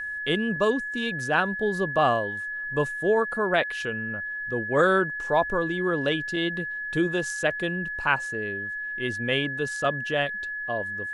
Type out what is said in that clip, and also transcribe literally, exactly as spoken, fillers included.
In both the examples above, before correction, the word properly related to the second passive is made the subject of the